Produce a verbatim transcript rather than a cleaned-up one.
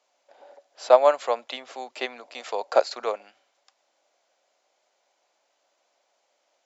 Someone from Thimphu came looking for Katsudon.